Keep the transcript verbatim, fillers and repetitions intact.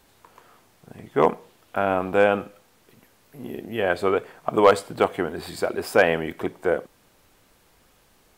There you go. And then, yeah, so the, otherwise the document is exactly the same. You click the